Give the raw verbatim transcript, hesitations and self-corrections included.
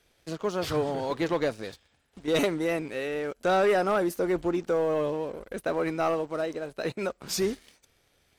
esas cosas o, o qué es lo que haces? Bien, bien. Eh, todavía no, he visto que Purito está poniendo algo por ahí que la está viendo. ¿Sí?